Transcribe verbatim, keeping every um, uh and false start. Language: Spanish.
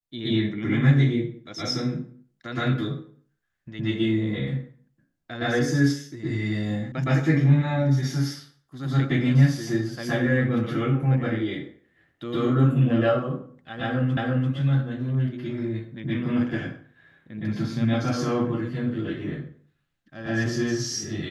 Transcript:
Y el problema es de que pasan tanto de que a veces eh, basta que una de esas cosas pequeñas se salga de control como para que todo lo acumulado haga, haga mucho más daño del que, de que uno espera. Entonces me ha pasado, por ejemplo, de que a veces